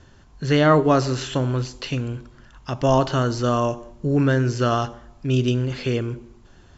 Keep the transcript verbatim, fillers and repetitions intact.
There was something about the woman's meeting him.